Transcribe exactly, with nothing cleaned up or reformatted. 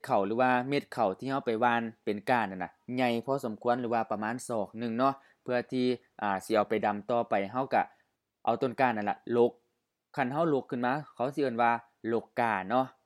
ข้าวหรือว่าเม็ดข้าวที่เฮาไปหว่านเป็นก้านนั่นน่ะใหญ่พอสมควรหรือว่าประมาณศอกนึงเนาะเพื่อที่อ่าสิเอาไปดำต่อไปเฮาก็เอาต้นก้านนั่นล่ะลกคันเฮาลกขึ้นมาเขาสิเอิ้นว่าลกก้าเนาะ